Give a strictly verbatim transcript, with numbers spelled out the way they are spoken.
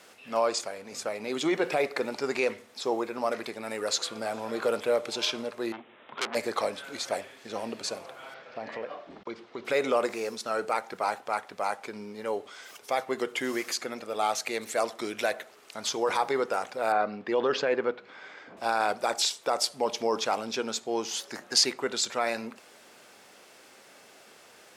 No, he's fine, he's fine. He was a wee bit tight going into the game, so we didn't want to be taking any risks from then when we got into a position that we could make it count. He's fine, he's one hundred percent, thankfully. We've, we've played a lot of games now, back to back, back to back, and you know, the fact we got two weeks going into the last game felt good, like, and so we're happy with that. Um, the other side of it, uh, that's that's much more challenging, I suppose. The, the secret is to try and